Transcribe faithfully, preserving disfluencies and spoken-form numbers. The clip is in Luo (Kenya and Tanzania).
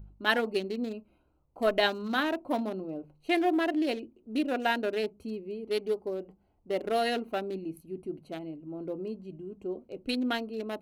mar ogendini koda mar Commonwealth. Chenro mar liel biro landore e T V, radio kod The Royal Family's YouTube channel mondo mi ji duto e piny mangima